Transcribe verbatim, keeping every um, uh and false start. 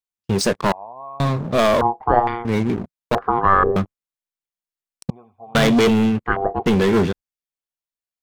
thì sẽ có uh, cái hôm nay bên tỉnh đấy gửi cho